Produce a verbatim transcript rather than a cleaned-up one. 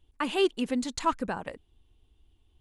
I hate even to talk about it.